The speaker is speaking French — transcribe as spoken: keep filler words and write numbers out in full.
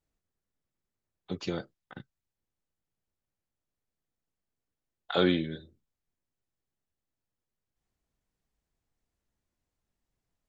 Ok, ouais. Ah oui, euh,